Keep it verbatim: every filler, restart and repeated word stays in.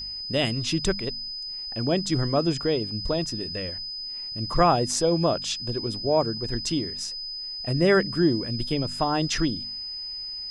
Then she took it, and went to her mother's grave and planted it there, and cried so much that it was watered with her tears. And there it grew and became a fine tree.